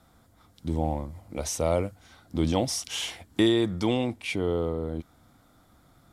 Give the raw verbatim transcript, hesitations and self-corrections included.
devant la salle d'audience. Et donc, euh,